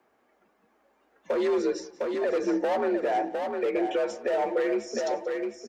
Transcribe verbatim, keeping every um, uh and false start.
For users, for users, it is important that they can trust their operating system.